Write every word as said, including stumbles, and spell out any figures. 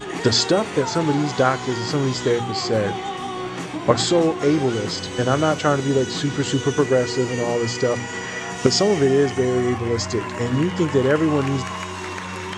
The stuff that some of these doctors and some of these therapists said are so ableist, and I'm not trying to be like super, super progressive and all this stuff, but some of it is very ableistic, and you think that everyone needs